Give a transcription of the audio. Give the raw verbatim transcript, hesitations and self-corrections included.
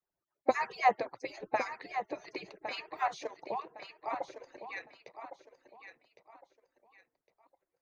Vágjátok fél, vágjátok itt, még van sok, ott még van sok, jön, még van sok, jön.